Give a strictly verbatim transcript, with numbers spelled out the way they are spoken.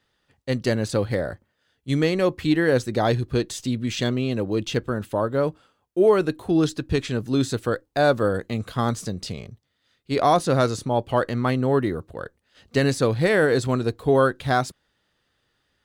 and Dennis O'Hare. You may know Peter as the guy who put Steve Buscemi in a wood chipper in Fargo, or the coolest depiction of Lucifer ever in Constantine. He also has a small part in Minority Report. Dennis O'Hare is one of the core cast